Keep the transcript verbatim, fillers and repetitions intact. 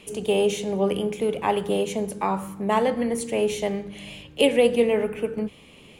Investigation will include allegations of maladministration, irregular recruitment,